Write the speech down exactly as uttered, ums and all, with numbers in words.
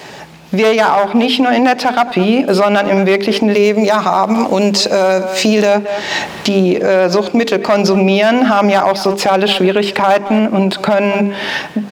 wir ja auch nicht nur in der Therapie, sondern im wirklichen Leben ja haben. Und äh, viele, die äh, Suchtmittel konsumieren, haben ja auch soziale Schwierigkeiten und können